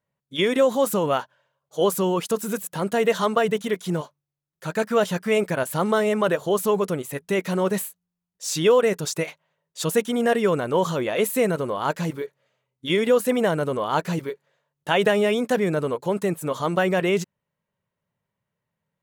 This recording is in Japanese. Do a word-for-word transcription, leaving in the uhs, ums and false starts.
有料放送は放送をひとつずつ単体で販売できる機能。価格はひゃくえんからさんまんえんまで放送ごとに設定可能です。使用例として書籍になるようなノウハウやエッセイなどのアーカイブ、有料セミナーなどのアーカイブ、対談やインタビューなどのコンテンツの販売が例示。